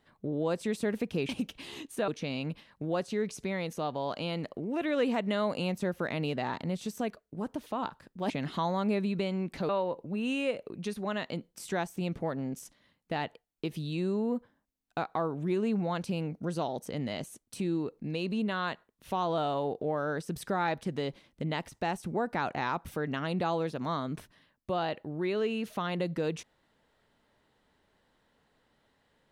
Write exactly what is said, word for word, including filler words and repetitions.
What's your certification? So coaching, what's your experience level? And literally had no answer for any of that. And it's just like, what the fuck? Like, how long have you been coaching? So we just want to stress the importance that if you are really wanting results in this, to maybe not follow or subscribe to the, the next best workout app for nine dollars a month, but really find a good